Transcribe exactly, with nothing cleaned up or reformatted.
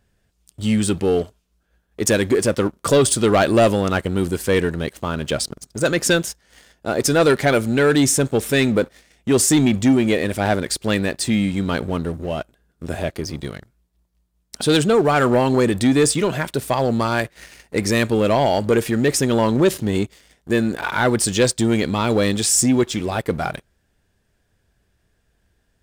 usable. It's at a it's at the close to the right level, and I can move the fader to make fine adjustments. Does that make sense? Uh, it's another kind of nerdy, simple thing, but you'll see me doing it, and if I haven't explained that to you, you might wonder what the heck is he doing. So there's no right or wrong way to do this. You don't have to follow my example at all, but if you're mixing along with me, then I would suggest doing it my way and just see what you like about it.